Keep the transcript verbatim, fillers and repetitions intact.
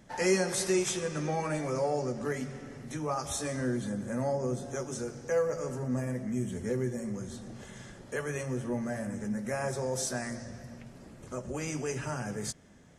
A M station in the morning with all the great doo-wop singers and, and all those. It was an era of romantic music. Everything was, everything was romantic, and the guys all sang up way, way high. They